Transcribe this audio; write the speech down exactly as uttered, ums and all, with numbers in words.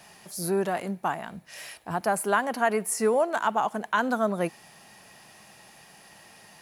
Söder in Bayern. Da hat das lange Tradition, aber auch in anderen Regionen.